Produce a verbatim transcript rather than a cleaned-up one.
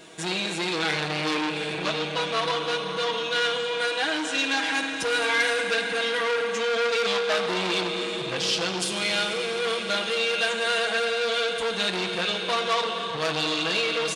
العزيز العليم والقمر قدرناه منازل حتى عاد كالعرجون القديم الشمس ينبغي لها أن تدرك القمر ولا الليل